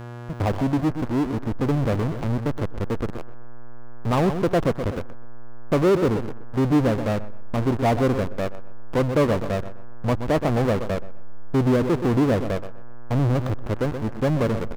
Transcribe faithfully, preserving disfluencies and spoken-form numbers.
भाजी बिजी सगळी एकीकडेन घालून आमी तो खतखतो करतात. नांवूच ताका खतखतो. सगळे तरेन दुदी घालतात, मागीर गाजर घालतात, गड्डो घालतात, मस्का सांगो घालतात, दुदयाच्यो फोडी घालतात आनी हें खतखतें एकदम बरें जाता.